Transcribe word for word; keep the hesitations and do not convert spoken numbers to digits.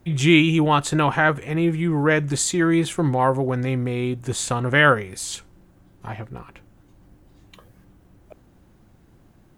G, he wants to know, have any of you read the series from Marvel when they made The Son of Ares? I have not.